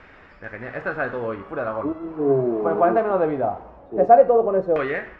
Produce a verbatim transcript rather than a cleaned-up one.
Genial. Esta sale todo hoy, pura dragón. Uh, pues cuarenta menos de vida. Sí. Te sale todo con ese hoy, ¿eh?